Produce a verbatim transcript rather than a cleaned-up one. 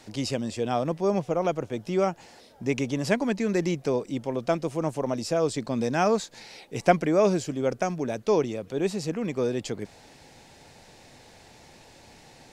Aquí se ha mencionado, no podemos perder la perspectiva de que quienes han cometido un delito y por lo tanto fueron formalizados y condenados están privados de su libertad ambulatoria, pero ese es el único derecho que...